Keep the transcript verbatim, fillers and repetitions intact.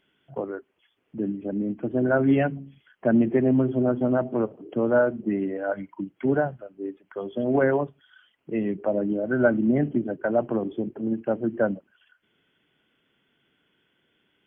por deslizamientos en la vía. También tenemos una zona productora de avicultura, donde se producen huevos eh, para llevar el alimento y sacar la producción, también está afectando.